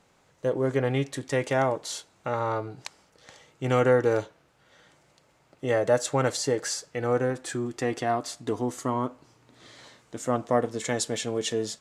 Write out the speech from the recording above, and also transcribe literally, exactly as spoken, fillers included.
that we're going to need to take out um, in order to, yeah, that's one of six, in order to take out the whole front, the front part of the transmission, which is